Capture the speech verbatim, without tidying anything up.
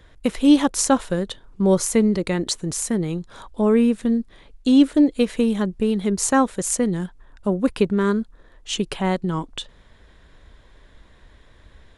If he had suffered, more sinned against than sinning, or even, even if he had been himself a sinner, a wicked man, she cared not.